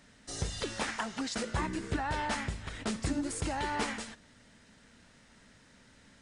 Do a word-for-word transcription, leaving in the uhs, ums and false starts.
I wish that I could fly into the sky.